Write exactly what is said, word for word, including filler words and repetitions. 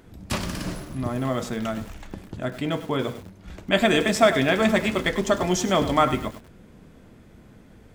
No, ahí no me va a salir nadie. Y aquí no puedo. Mira, gente, yo pensaba que venía algo desde aquí porque he escuchado como un semiautomático.